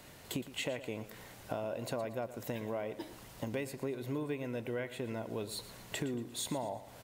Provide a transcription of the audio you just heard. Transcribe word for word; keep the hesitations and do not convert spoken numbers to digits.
keep checking uh, until I got the thing right. And basically it was moving in the direction that was too small.